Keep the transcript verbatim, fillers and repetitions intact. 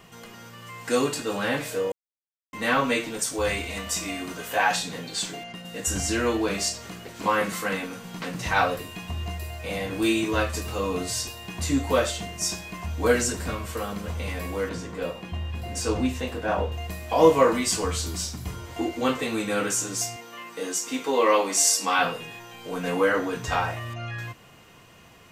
go to the landfill, now making its way into the fashion industry. It's a zero waste mind frame mentality. And we like to pose two questions. Where does it come from and where does it go? And so we think about all of our resources. One thing we notice is, is people are always smiling when they wear a wood tie.